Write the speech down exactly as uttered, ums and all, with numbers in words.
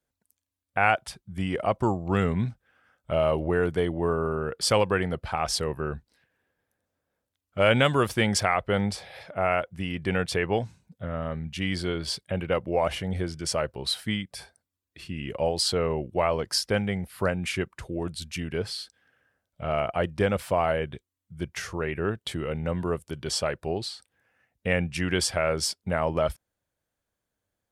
at the upper room uh, where they were celebrating the Passover, a number of things happened at the dinner table. Um, Jesus ended up washing his disciples' feet. He also, while extending friendship towards Judas, uh, identified the traitor to a number of the disciples, and Judas has now left.